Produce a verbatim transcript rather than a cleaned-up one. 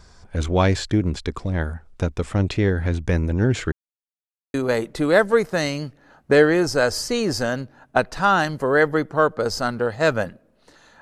as wise students declare, that the frontier has been the nursery. To everything there is a season, a time for every purpose under heaven.